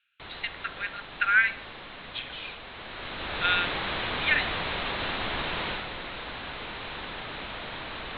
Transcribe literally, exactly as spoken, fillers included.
sempre está correndo atrás disso. Uh, e aí?